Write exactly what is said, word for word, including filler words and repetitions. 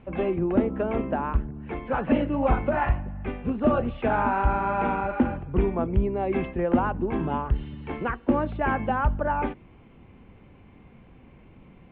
Veio encantar, trazendo a fé dos orixás, bruma, mina e estrela do mar, na concha da praia.